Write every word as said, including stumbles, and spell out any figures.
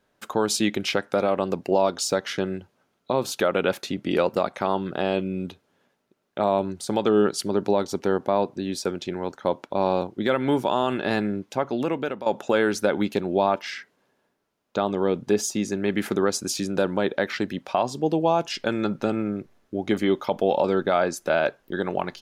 Of course, you can check that out on the blog section of scout at f t b l dot com, and um, some other some other blogs up there about the U seventeen World Cup. Uh, we got to move on and talk a little bit about players that we can watch down the road this season, maybe for the rest of the season, that might actually be possible to watch, and then we'll give you a couple other guys that you're going to want to